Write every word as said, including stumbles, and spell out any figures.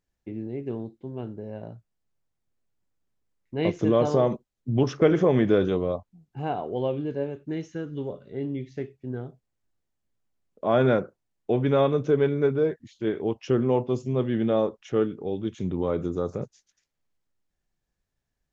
Biri neydi unuttum ben de ya. Neyse tamam. Hatırlarsam Burj Khalifa mıydı acaba? Ha olabilir evet. Neyse duva- en yüksek bina. Aynen. O binanın temelinde de işte o çölün ortasında bir bina, çöl olduğu için Dubai'de zaten.